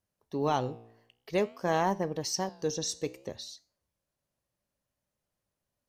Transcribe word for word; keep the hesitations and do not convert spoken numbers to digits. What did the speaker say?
actual creu que ha d'abraçar dos aspectes.